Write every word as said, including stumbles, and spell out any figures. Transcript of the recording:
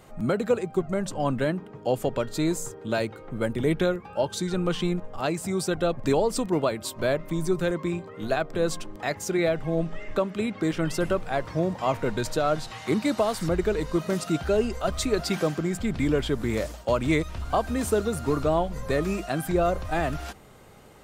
Medical equipments on rent or for purchase like ventilator, oxygen machine, I C U setup. They also provides bed physiotherapy, lab test, X-ray at home, complete patient setup at home after discharge. इनके पास medical equipments की कई अच्छी अच्छी companies की dealership भी है और ये अपनी service Gurgaon, Delhi, N C R and